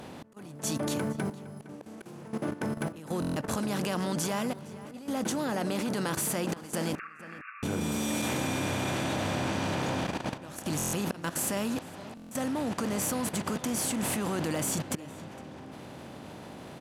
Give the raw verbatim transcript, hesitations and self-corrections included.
Politique. Héros de la Première Guerre mondiale, il est l'adjoint à la mairie de Marseille dans les années... Lorsqu'il arrive à Marseille, les Allemands ont connaissance du côté sulfureux de la cité.